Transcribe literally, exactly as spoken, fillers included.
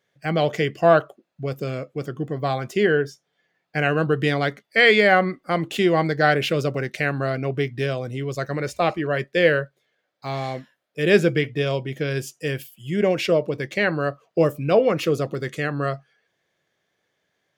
M L K Park with a with a group of volunteers. And I remember being like, hey, yeah, I'm I'm Q. I'm the guy that shows up with a camera. No big deal. And he was like, I'm going to stop you right there. Um, it is a big deal because if you don't show up with a camera, or if no one shows up with a camera,